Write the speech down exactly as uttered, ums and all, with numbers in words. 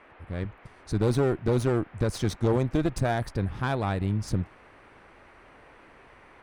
Okay, so those are those are that's just going through the text and highlighting some